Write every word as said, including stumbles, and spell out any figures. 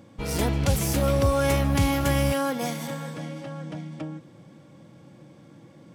За поцелуями в июле